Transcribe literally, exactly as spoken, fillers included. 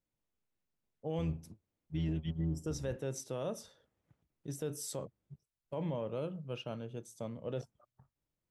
Und wie, wie ist das Wetter jetzt dort? Ist jetzt so Sommer, oder? Wahrscheinlich jetzt dann. Oder?